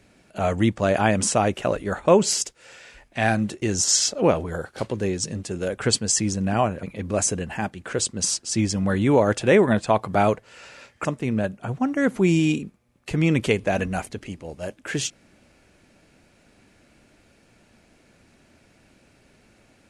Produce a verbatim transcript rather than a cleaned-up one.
uh, replay. I am Cy Kellett, your host, and is, well, we're a couple days into the Christmas season now, and a blessed and happy Christmas season where you are. Today we're going to talk about something that I wonder if we communicate that enough to people, that Christian